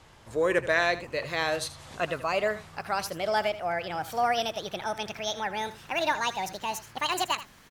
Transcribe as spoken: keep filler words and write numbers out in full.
Avoid a bag that has a divider across the middle of it, or you know, a floor in it that you can open to create more room. I really don't like those because if I unzip that